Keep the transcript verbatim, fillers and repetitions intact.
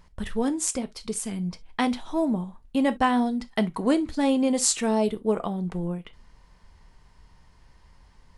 but one step to descend, and Homo in a bound and Gwynplaine in a stride were on board.